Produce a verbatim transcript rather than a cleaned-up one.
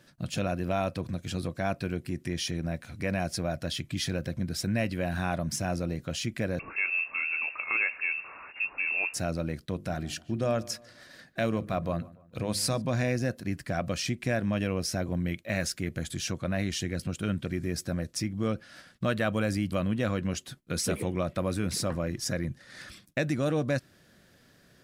a családi vállalatoknak és azok átörökítésének, a generációváltási kísérletek mindössze negyvenhárom százaléka sikeres, százalék totális kudarc. Európában rosszabb a helyzet, ritkább a siker, Magyarországon még ehhez képest is sok a nehézség, ezt most öntől idéztem egy cikkből. Nagyjából ez így van, ugye, hogy most összefoglaltam az ön szavai szerint. Eddig arról beszéltünk,